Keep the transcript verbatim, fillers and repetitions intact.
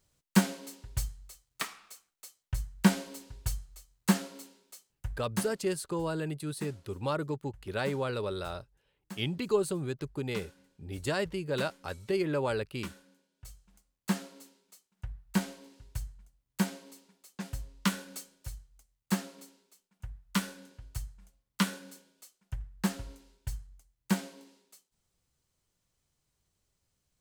కబ్జా చేసుకోవాలని చూసే దుర్మార్గపు కిరాయివాళ్ళ వల్ల ఇంటి కోసం వెతుక్కునే నిజాయితీగల అద్దె ఇళ్ళవాళ్ళకి